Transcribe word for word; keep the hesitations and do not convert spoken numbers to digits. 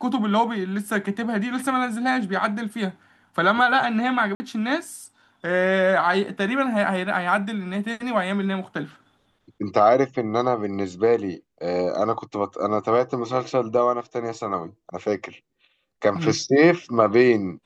الكتب اللي هو بي لسه كاتبها دي لسه ما نزلهاش، بيعدل فيها. فلما لقى ان هي ما عجبتش الناس، آه عي... تقريبا هي... هي... هيعدل ان هي تاني وهيعمل ان هي مختلفه. انت عارف ان انا بالنسبه لي، آه، انا كنت بت... انا تابعت المسلسل ده وانا في تانية ثانوي، انا فاكر كان في مم. الصيف ما بين